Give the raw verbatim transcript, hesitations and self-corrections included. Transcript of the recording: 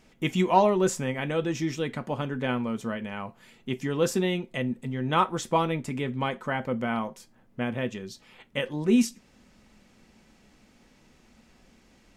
If you all are listening, I know there's usually a couple hundred downloads right now. If you're listening and, and you're not responding to give Mike crap about Matt Hedges, at least